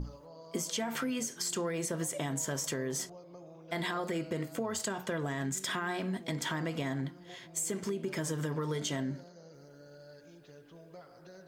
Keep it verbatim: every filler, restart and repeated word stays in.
is Jeffrey's stories of his ancestors and how they've been forced off their lands time and time again simply because of their religion.